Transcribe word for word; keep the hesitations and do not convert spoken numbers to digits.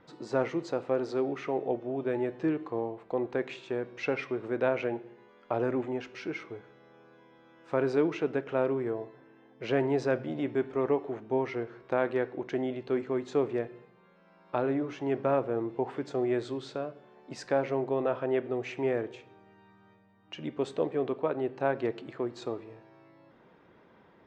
zarzuca faryzeuszom obłudę nie tylko w kontekście przeszłych wydarzeń, ale również przyszłych. Faryzeusze deklarują, że nie zabiliby proroków bożych, tak jak uczynili to ich ojcowie, ale już niebawem pochwycą Jezusa i skażą Go na haniebną śmierć, czyli postąpią dokładnie tak jak ich ojcowie.